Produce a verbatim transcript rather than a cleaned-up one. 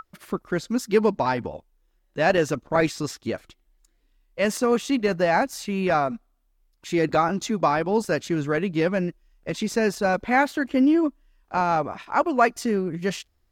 for Christmas, give a Bible. That is a priceless gift. And so she did that. She um, she had gotten two Bibles that she was ready to give, and, and she says, uh, Pastor, can you, uh, I would like to just